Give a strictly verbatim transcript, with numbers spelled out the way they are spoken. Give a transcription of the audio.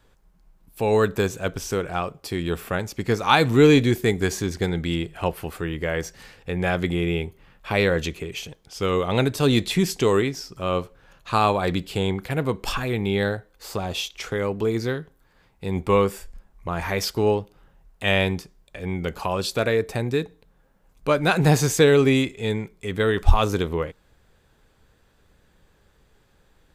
forward this episode out to your friends, because I really do think this is going to be helpful for you guys in navigating higher education. So I'm going to tell you two stories of how I became kind of a pioneer slash trailblazer in both my high school and in the college that I attended, but not necessarily in a very positive way.